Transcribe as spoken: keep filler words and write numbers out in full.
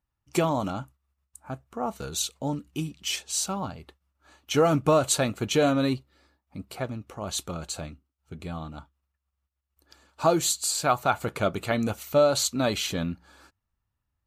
Ghana had brothers on each side. Jerome Boateng for Germany and Kevin Pryce-Boateng for Ghana. Host South Africa became the first nation